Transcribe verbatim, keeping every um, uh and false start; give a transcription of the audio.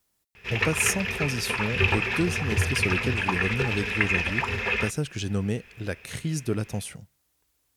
On passe sans transition au deuxième extrait sur lequel je voulais revenir avec vous aujourd'hui, passage que j'ai nommé « La crise de l'attention ».